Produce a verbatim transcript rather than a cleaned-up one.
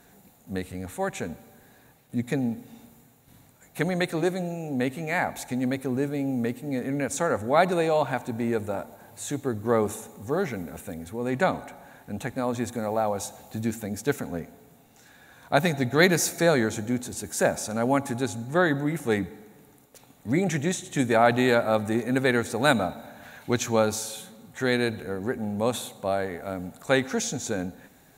making a fortune. You can, can we make a living making apps? Can you make a living making an internet startup? Why do they all have to be of the super growth version of things? Well, they don't. And technology is going to allow us to do things differently. I think the greatest failures are due to success. And I want to just very briefly reintroduce you to the idea of the innovator's dilemma, which was created or written most by um, Clay Christensen